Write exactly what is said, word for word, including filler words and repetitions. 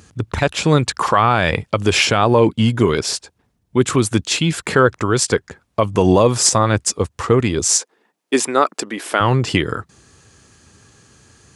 the petulant cry of the shallow egoist, which was the chief characteristic of the love sonnets of Proteus, is not to be found here.